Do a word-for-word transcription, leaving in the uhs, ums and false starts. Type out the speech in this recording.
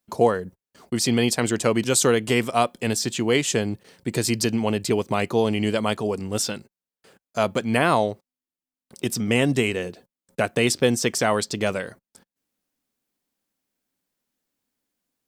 chord. We've seen many times where Toby just sort of gave up in a situation because he didn't want to deal with Michael and he knew that Michael wouldn't listen. Uh, but now it's mandated that they spend six hours together.